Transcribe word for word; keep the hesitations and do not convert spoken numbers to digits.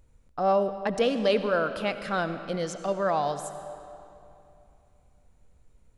Oh, a day laborer can't come in his overalls.